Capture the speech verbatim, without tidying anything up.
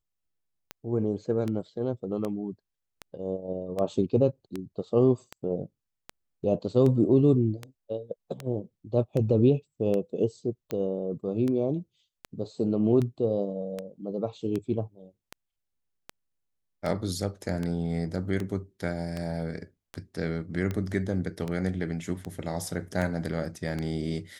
ونسيبها لنفسنا فده نمرود. آه وعشان كده التصرف، آه يعني التصرف بيقولوا إن آه ذبح الذبيح في, في قصة آه إبراهيم يعني، بس النمرود آه ما ذبحش غير فينا إحنا يعني. اه بالظبط، يعني ده بيربط آه، بت- بيربط جدا بالطغيان اللي بنشوفه في العصر بتاعنا دلوقتي يعني.